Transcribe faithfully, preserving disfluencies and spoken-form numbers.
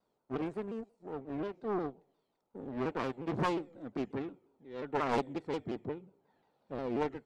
Reason is uh, we have to we have to identify uh, people. You have to identify people. Uh, you have to